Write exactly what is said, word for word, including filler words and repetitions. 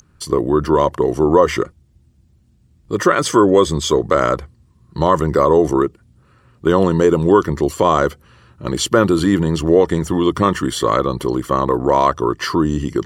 that were dropped over Russia. The transfer wasn't so bad. Marvin got over it. They only made him work until five, and he spent his evenings walking through the countryside until he found a rock or a tree he could